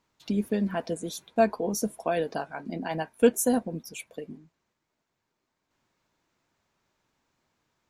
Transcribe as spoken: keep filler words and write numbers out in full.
Stiefeln hatte sichtbar große Freude daran, in einer Pfütze herumzuspringen.